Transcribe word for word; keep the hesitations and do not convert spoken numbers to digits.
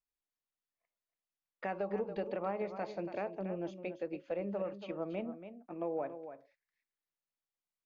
Cada grup de treball està centrat en un aspecte diferent de l'arxivament en la web.